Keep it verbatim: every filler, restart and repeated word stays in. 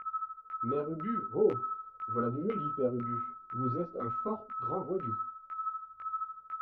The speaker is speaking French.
Mère Ubu, oh, voilà du joli, Père Ubu, vous êtes un fort grand voyou.